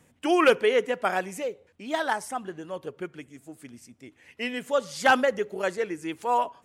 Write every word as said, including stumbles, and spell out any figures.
Tout le pays était paralysé. Il y a l'ensemble de notre peuple qu'il faut féliciter. Il ne faut jamais décourager les efforts